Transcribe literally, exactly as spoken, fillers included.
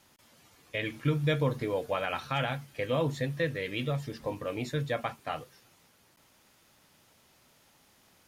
El Club Deportivo Guadalajara quedó ausente debido a sus compromisos ya pactados.